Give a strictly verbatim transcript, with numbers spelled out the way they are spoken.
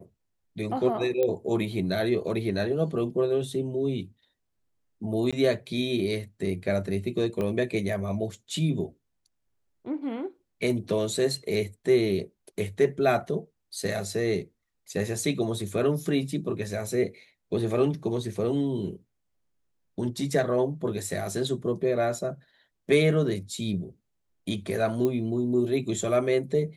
de un Ajá. cordero originario, originario no, pero un cordero sí muy, muy de aquí, este, característico de Colombia que llamamos chivo. Ujú. Entonces, este, este plato se hace, se hace así, como si fuera un frichi, porque se hace como si fuera un, como si fuera un, un chicharrón, porque se hace en su propia grasa, pero de chivo. Y queda muy, muy, muy rico. Y solamente